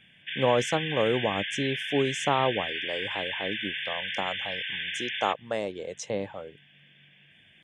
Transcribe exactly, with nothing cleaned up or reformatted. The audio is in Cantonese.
外甥女話知灰沙圍里係喺元朗，但係唔知搭咩野車去